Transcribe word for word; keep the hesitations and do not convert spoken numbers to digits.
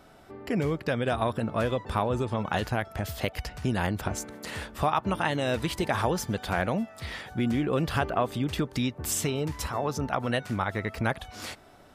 Genug, damit er auch in eure Pause vom Alltag perfekt hineinpasst. Vorab noch eine wichtige Hausmitteilung. Vinyl und hat auf YouTube die zehntausend Abonnenten-Marke geknackt.